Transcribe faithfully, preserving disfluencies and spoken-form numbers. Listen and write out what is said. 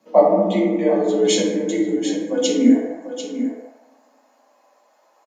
Papua King Day Observation in Virginia, Virginia.